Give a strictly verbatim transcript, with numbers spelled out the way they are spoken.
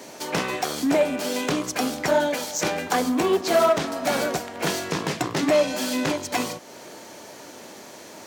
Maybe it's because I need your love. Maybe it's because